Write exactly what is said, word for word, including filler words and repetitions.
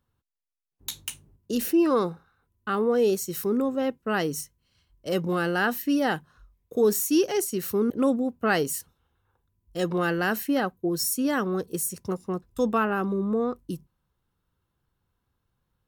Ìfihàn àwọn èsì fún Nobel Prize, ẹ̀bùn àlàáfíà Kò sí èsì fún Nobel Prize, ẹ̀bùn àlàáfíà Kò sí àwọn èsì kankan tó báramu mọ́ ìtàn.